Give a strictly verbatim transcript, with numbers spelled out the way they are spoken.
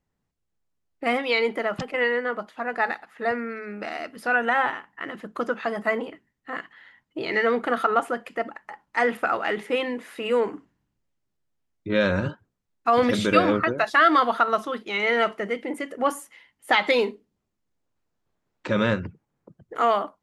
فاهم؟ يعني انت لو فاكر ان انا بتفرج على افلام ب- بسرعة، لا، انا في الكتب حاجة تانية. ها، يعني انا ممكن اخلص لك كتاب الف او الفين في يوم، ياه. او بتحب مش الرواية يوم حتى، وكده؟ عشان ما بخلصوش. يعني انا لو ابتديت من ست، بص، ساعتين. كمان. اه.